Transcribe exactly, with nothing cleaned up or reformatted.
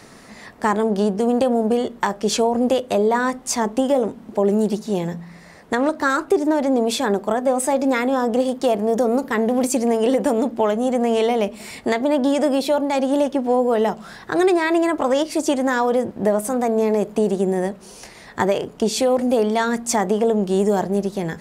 കാരണം ഗീതുവിൻ്റെ മുമ്പിൽ കിഷോറിൻ്റെ എല്ലാ ചതികളും പൊളിഞ്ഞിരിക്കുകയാണ്. നമ്മൾ കാത്തിരുന്ന ഒരു നിമിഷമാണ്. കുറേ ദിവസമായിട്ട് ഞാനും ആഗ്രഹിക്കുകയായിരുന്നു ഇതൊന്ന് കണ്ടുപിടിച്ചിരുന്നെങ്കിൽ, ഇതൊന്ന് പൊളിഞ്ഞിരുന്നെങ്കിൽ അല്ലേ, എന്നാൽ പിന്നെ ഗീതു കിഷോറിൻ്റെ അരികിലേക്ക് പോകുമല്ലോ. അങ്ങനെ ഞാനിങ്ങനെ പ്രതീക്ഷിച്ചിരുന്ന ആ ഒരു ദിവസം തന്നെയാണ് എത്തിയിരിക്കുന്നത്. അതെ, കിഷോറിൻ്റെ എല്ലാ ചതികളും ഗീതു അറിഞ്ഞിരിക്കണം.